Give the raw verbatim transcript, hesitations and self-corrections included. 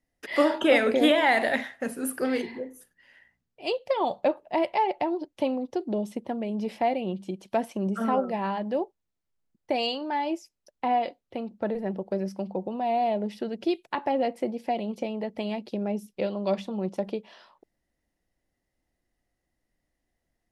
Por quê? O que Porque, era essas comidas? então, eu, é, é- é um- tem muito doce também diferente. Tipo assim, de Aham. salgado tem, mas é, tem, por exemplo, coisas com cogumelos, tudo que, apesar de ser diferente, ainda tem aqui, mas eu não gosto muito. Só que